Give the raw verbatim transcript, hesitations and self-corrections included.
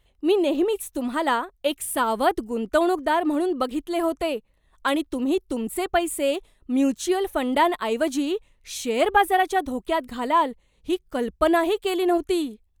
मी नेहमीच तुम्हाला एक सावध गुंतवणूकदार म्हणून बघितले होते आणि तुम्ही तुमचे पैसे म्युच्युअल फंडांऐवजी शेअर बाजाराच्या धोक्यात घालाल ही कल्पनाही केली नव्हती.